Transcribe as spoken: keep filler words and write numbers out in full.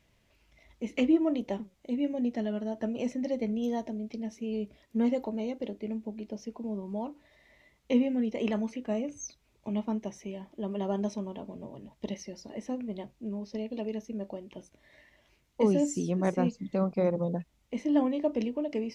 Es, es bien bonita, es bien bonita la verdad. También es entretenida, también tiene así, no es de comedia, pero tiene un poquito así como de humor. Es bien bonita y la música es una fantasía. La, la banda sonora, bueno, bueno, preciosa. Esa, mira, me gustaría que la vieras si me cuentas. Esa Uy, sí, es, en verdad, sí, sí, tengo que vérmela. esa es la única película que he visto